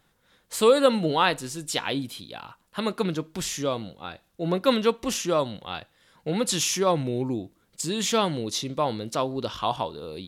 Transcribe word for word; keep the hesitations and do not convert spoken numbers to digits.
所谓的母爱只是假议题啊，他们根本就不需要母爱，我们根本就不需要母爱，我们只需要母乳，只是需要母亲帮我们照顾的好好的而已。